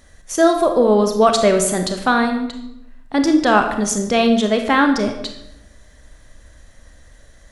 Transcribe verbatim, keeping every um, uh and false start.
Silver ore was what they were sent to find, and in darkness and danger they found it.